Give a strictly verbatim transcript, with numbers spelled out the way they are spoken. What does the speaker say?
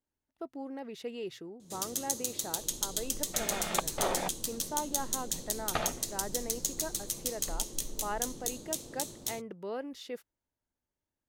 महत्त्वपूर्णविषयेषु बाङ्ग्लादेशात् अवैधप्रवासिनः, हिंसायाः घटनाः, राजनैतिक अस्थिरता, पारम्परिक कट् एण्ड् बर्न् शिफ्ट्